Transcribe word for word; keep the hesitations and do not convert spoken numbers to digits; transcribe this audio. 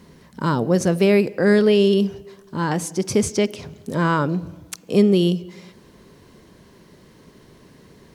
uh, was a very early uh, statistic um, in the